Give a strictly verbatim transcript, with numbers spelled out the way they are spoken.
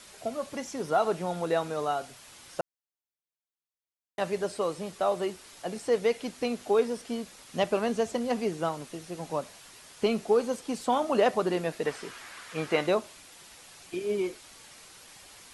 Como eu precisava de uma mulher ao meu lado. Sabe? Minha vida sozinho e tal. Aí, ali você vê que tem coisas que, né, pelo menos essa é a minha visão, não sei se você concorda. Tem coisas que só uma mulher poderia me oferecer. Entendeu? E